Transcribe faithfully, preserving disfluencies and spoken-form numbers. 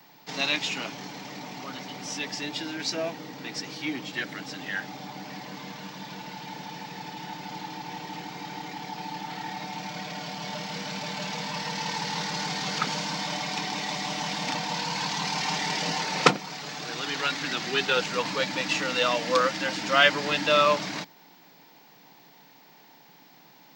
That extra, what is it, six inches or so makes a huge difference in here. Let me run through the windows real quick, make sure they all work. There's a driver window.